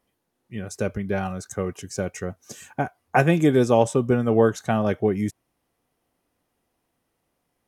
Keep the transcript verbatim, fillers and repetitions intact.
you know, stepping down as coach, et cetera. I, I think it has also been in the works, kind of like what you